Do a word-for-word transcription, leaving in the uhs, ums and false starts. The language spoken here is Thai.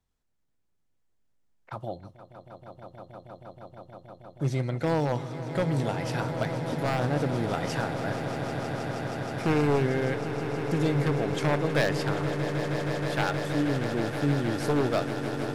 ครับผมจริงๆมันก็ก็มีหลายฉากไปคิดว่าน่าจะมีหลายฉากนะคือจริงๆคือผมชอบตั้งแต่ฉากฉากที่ลูฟี่สู้กับ